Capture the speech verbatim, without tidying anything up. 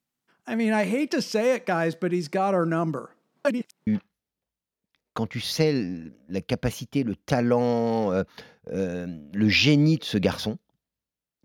I mean, I hate to say it, guys, but he's got our number. Quand tu sais la capacité, le talent, euh, euh, le génie de ce garçon,